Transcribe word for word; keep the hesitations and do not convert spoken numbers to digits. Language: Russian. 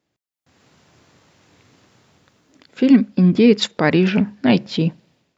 фильм индеец в париже найти